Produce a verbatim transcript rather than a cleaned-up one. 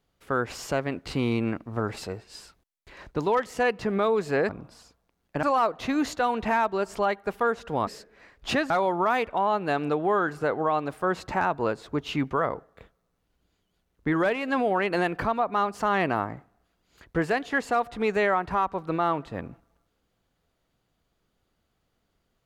for seventeen verses. The Lord said to Moses, "Chisel out two stone tablets like the first ones. Chisel, I will write on them the words that were on the first tablets which you broke. Be ready in the morning and then come up Mount Sinai. Present yourself to me there on top of the mountain."